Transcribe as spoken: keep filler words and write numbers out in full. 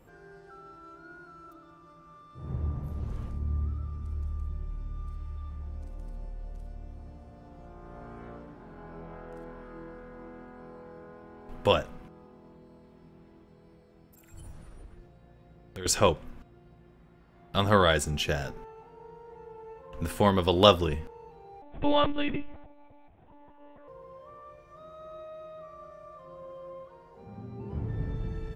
But there's hope on the horizon, chat, in the form of a lovely blonde lady.